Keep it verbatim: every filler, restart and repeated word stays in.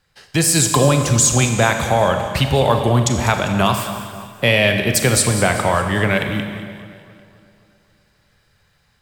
This is going to swing back hard. People are going to have enough, and it's going to swing back hard. You're going to...